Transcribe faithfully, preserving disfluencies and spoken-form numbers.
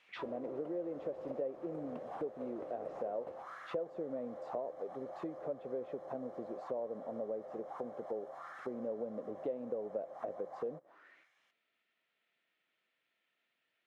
And then it was a really interesting day in W S L. Chelsea remained top. There were two controversial penalties which saw them on the way to the comfortable three nil win that they gained over Everton.